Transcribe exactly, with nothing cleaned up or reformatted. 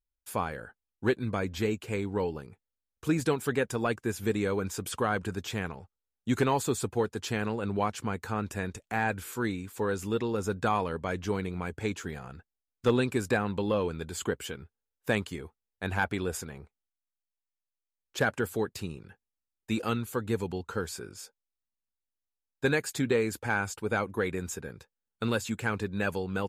Fire, written by J K Rowling. Please don't forget to like this video and subscribe to the channel. You can also support the channel and watch my content ad-free for as little as a dollar by joining my Patreon. The link is down below in the description. Thank you, and happy listening. Chapter fourteen. The Unforgivable Curses. The next two days passed without great incident, unless you counted Neville melting